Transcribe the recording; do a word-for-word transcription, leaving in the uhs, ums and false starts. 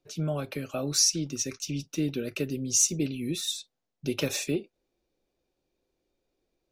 Le bâtiment accueillera aussi des activités de l'Académie Sibelius, des cafés,